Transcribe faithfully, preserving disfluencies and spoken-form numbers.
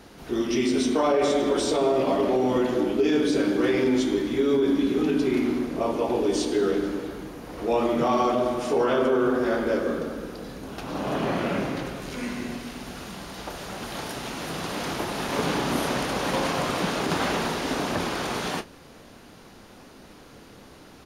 Through Jesus Christ, your Son, our Lord, who lives and reigns with you in the unity of the Holy Spirit, one God, forever and ever.